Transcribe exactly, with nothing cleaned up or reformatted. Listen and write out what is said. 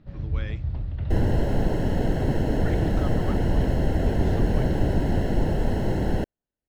of the way.